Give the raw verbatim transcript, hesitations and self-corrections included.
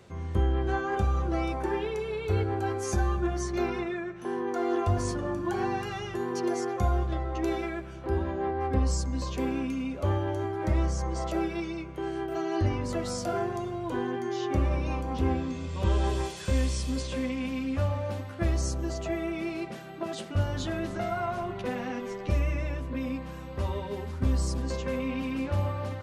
Not only green when summer's here, but also wet, just cold and drear. Oh, Christmas tree, oh, Christmas tree, the leaves are so unchanging. Oh, Christmas tree, oh, Christmas tree, much pleasure thou canst give me. Oh, Christmas tree, oh,